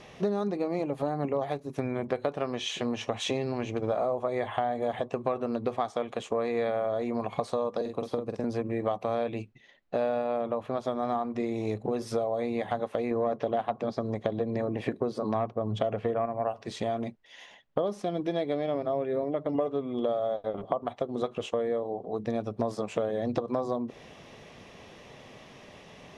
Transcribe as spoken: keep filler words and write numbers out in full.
الدنيا عندي جميلة فاهم، اللي هو حتّة إن الدكاترة مش مش وحشين ومش بيدققوا في أي حاجة، حتّة برضه إن الدفعة سالكة شوية، أي ملخصات أي كورسات بتنزل بيبعتوها لي. آه لو في مثلا أنا عندي كويز أو أي حاجة في أي وقت، ألاقي حد مثلا يكلمني يقول لي في كويز النهاردة مش عارف إيه لو أنا ما رحتش يعني. فبس يعني الدنيا جميلة من أول يوم، لكن برضه ال- الحوار محتاج مذاكرة شوية و- والدنيا تتنظم شوية. أنت بتنظم